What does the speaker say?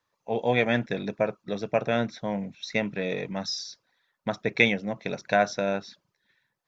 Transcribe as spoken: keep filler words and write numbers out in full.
O- obviamente el depart- los departamentos son siempre más, más pequeños, ¿no? Que las casas.